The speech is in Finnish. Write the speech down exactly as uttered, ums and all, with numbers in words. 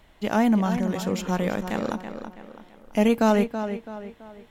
ja aina mahdollisuus harjoitella. Erika oli